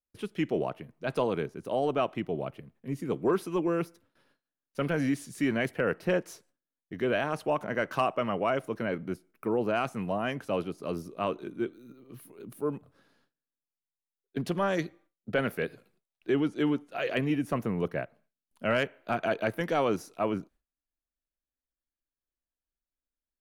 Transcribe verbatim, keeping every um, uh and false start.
It's just people watching. That's all it is. It's all about people watching. And you see the worst of the worst. Sometimes you see a nice pair of tits. You get an ass walking. I got caught by my wife looking at this girl's ass in line because I was just, I was out. For, and to my benefit, it was, it was, I, I needed something to look at. All right. I, I think I was, I was,